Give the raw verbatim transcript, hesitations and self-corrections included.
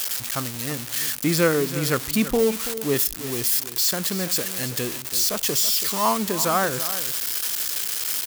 coming in. These are these are people with with sentiments and de- such a strong desire